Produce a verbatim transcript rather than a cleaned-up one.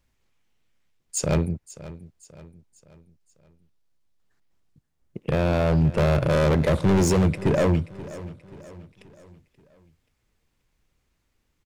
سألني سألني سألني سألني سألني. يا انت آه، رجعتني بالزمن كتير قوي.